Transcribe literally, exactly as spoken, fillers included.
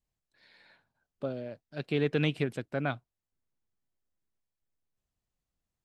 पर अकेले तो नहीं खेल सकता ना।